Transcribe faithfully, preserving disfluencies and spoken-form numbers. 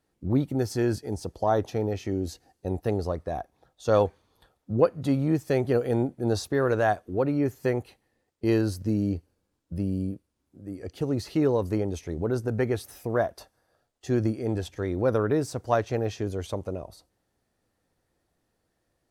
weaknesses in supply chain issues and things like that. So what do you think, you know, in, in the spirit of that, what do you think is the, the, the Achilles heel of the industry? What is the biggest threat to the industry, whether it is supply chain issues or something else?